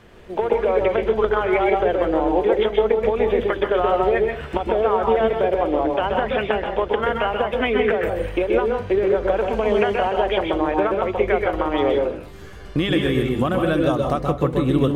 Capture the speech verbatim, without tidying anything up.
கோடி டிஃபென்ஸ் கொடுக்கணும் யார் பேர் பண்ணுவாங்க, ஒரு லட்சம் கோடி போலீஸ் எக்ஸ்பெக்டர் ஆகுது, மற்றதெல்லாம் அது யார் பேர் பண்ணுவாங்க. டிரான்சாக்ஷன் டாக்ஸ் போட்டோம்னா டிரான்சாக்ஷனே இருக்காது, எல்லாம் இது கருப்பு பணியில டிரான்சாக்ஷன் பண்ணுவாங்க. இதெல்லாம் பைத்தியக்காரத்தனமான. நீலகிரியில் வனவிலங்கால் தாக்கப்பட்டு இருவர்